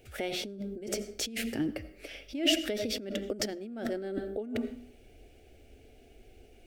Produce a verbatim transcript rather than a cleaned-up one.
Sprechen mit Tiefgang. Hier spreche ich mit Unternehmerinnen und